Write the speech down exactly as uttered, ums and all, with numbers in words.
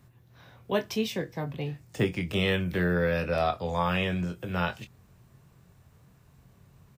What t-shirt company? Take a gander at uh, Lions, not...